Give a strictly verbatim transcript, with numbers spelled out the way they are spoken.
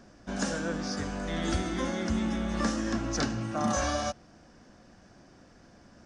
เธอสิ่งนี้จนตาย